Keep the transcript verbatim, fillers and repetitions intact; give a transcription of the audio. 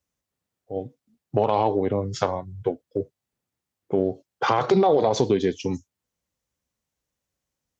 어, 뭐라 하고 이런 사람도 없고, 또 다 끝나고 나서도 이제 좀